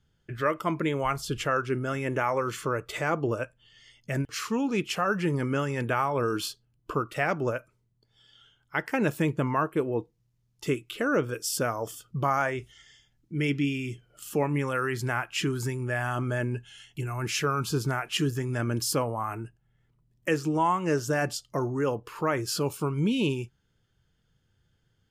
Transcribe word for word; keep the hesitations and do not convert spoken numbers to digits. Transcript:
A drug company wants to charge a million dollars for a tablet, and truly charging a million dollars per tablet, I kind of think the market will take care of itself by maybe formularies not choosing them and, you know, insurances not choosing them and so on, as long as that's a real price. So for me,